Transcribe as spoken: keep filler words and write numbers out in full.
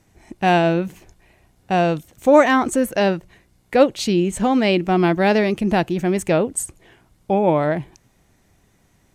of of four ounces of goat cheese, homemade by my brother in Kentucky from his goats, or